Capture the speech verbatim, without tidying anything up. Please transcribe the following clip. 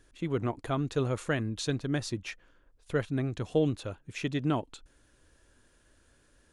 She would not come till her friend sent a message, threatening to haunt her if she did not.